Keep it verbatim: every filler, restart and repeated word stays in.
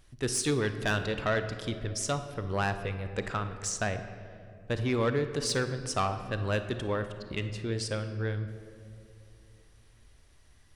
The steward found it hard to keep himself from laughing at the comic sight, but he ordered the servants off and led the dwarf into his own room.